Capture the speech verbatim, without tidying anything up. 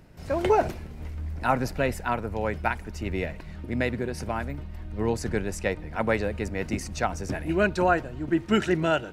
Going well. Out of this place, out of the void, back to the T V A. We may be good at surviving, but we're also good at escaping. I wager that gives me a decent chance as any. You won't do either. You'll be brutally murdered.